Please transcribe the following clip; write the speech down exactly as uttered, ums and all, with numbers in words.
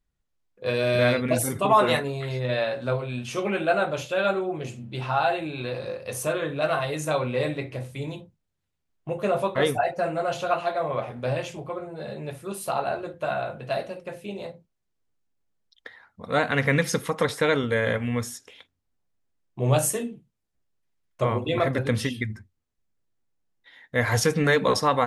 لا، انا آه، بالنسبه بس لي طبعا فرصه. يعني آه، لو الشغل اللي انا بشتغله مش بيحقق لي ال- السالري اللي انا عايزها واللي هي اللي تكفيني، ممكن افكر ايوه، ساعتها ان انا اشتغل حاجه ما بحبهاش مقابل ان إن فلوس على الاقل بتاع بتاعتها تكفيني يعني. والله انا كان نفسي في فتره اشتغل آه، ممثل. ممثل؟ طب اه، وليه ما بحب التمثيل ابتديتش؟ جدا. آه، حسيت ان هيبقى صعب